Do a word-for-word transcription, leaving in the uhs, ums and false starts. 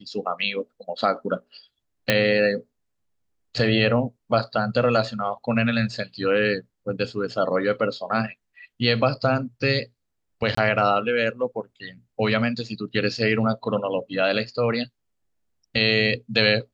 y sus amigos, como Sakura, eh, se vieron bastante relacionados con él en el sentido de, pues, de su desarrollo de personaje. Y es bastante, pues, agradable verlo porque, obviamente, si tú quieres seguir una cronología de la historia, eh, debes